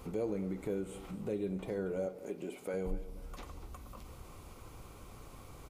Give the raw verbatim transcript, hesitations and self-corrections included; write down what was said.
building because they didn't tear it up, it just failed.